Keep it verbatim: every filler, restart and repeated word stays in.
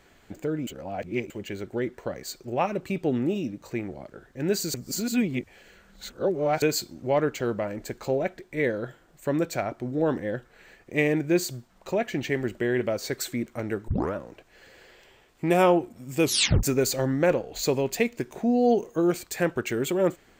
thirty which is a great price. A lot of people need clean water, and this is this is this water turbine to collect air from the top, warm air, and this collection chamber is buried about six feet underground. Now, the sides of this are metal, so they'll take the cool earth temperatures around